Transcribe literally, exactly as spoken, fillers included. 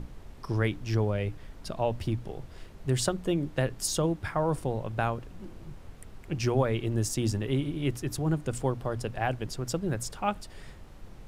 great joy to all people. There's something that's so powerful about joy in this season. It, it's it's one of the four parts of Advent, so it's something that's talked